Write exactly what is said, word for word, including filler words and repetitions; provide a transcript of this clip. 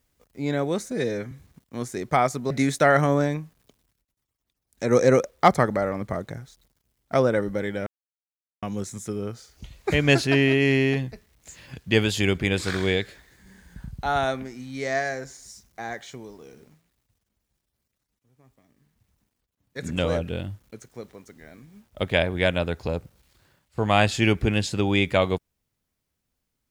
You know, we'll see. We'll see. Possibly do start hoeing. It'll it'll I'll talk about it on the podcast. I'll let everybody know. I'm listening to this. Hey Missy. Do you have a pseudo penis of the week? Um yes, actually. It's a no clip. idea. It's a clip once again. Okay, we got another clip. For my pseudo penis of the week, I'll go